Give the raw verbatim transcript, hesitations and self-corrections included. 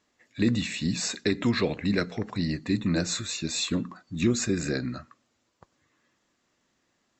L'édifice est aujourd'hui la propriété d'une association diocésaine.